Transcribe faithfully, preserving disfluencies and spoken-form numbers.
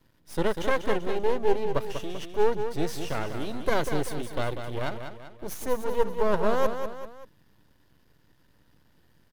सुरक्षा कर्मी ने मेरी बख्शीश को जिस शालीनता से स्वीकार किया, उससे मुझे बहुत